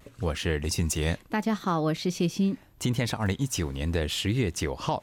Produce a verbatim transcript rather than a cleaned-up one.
我是刘俊杰。大家好，我是谢欣。今天是二零一九年的十月九号，